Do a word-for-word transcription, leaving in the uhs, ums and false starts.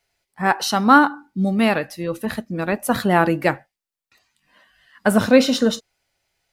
האשמה מומרת והיא הופכת מרצח להריגה. אז אחרי ששלושת